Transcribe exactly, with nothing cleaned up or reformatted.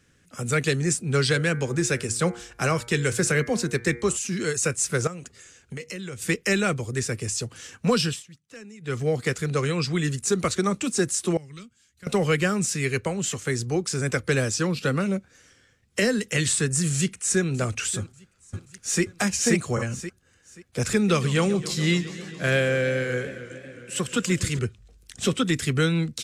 en disant que la ministre n'a jamais abordé sa question, alors qu'elle l'a fait. Sa réponse n'était peut-être pas su, euh, satisfaisante, mais elle l'a fait, elle a abordé sa question. Moi, je suis tanné de voir Catherine Dorion jouer les victimes, parce que dans toute cette histoire-là, quand on regarde ses réponses sur Facebook, ses interpellations, justement, là, elle, elle se dit victime dans tout ça. C'est assez incroyable. Catherine Dorion qui est euh, sur toutes les tribunes, sur toutes les tribunes,